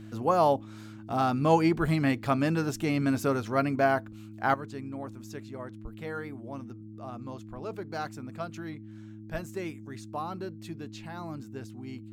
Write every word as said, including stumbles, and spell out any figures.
as well. Uh, Mo Ibrahim had come into this game, Minnesota's running back, averaging north of six yards per carry, one of the uh, most prolific backs in the country. Penn State responded to the challenge this week